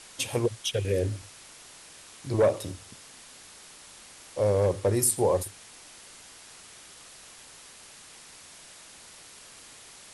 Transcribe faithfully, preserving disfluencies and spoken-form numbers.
مش حلو شغال دلوقتي. آه باريس وارسنال.